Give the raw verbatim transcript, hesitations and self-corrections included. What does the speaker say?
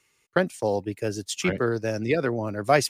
Printful because it's cheaper right. than the other one, or vice